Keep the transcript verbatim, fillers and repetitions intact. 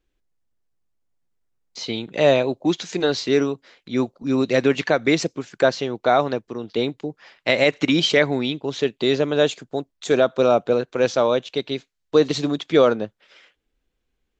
Sim, é, o custo financeiro e o, e o- e a dor de cabeça por ficar sem o carro, né, por um tempo, é, é triste, é ruim, com certeza, mas acho que o ponto de se olhar pela, pela, por essa ótica é que pode ter sido muito pior, né?